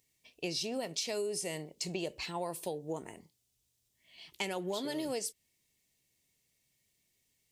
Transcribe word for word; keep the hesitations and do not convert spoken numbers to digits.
is you have chosen to be a powerful woman. And a woman sure. who is